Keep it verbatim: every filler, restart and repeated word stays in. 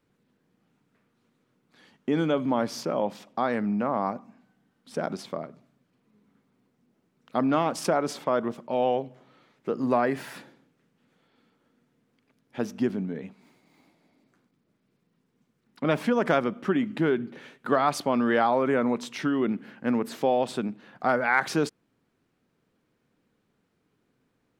In and of myself, I am not satisfied. I'm not satisfied with all that life has given me. And I feel like I have a pretty good grasp on reality, on what's true and, and what's false, and I have access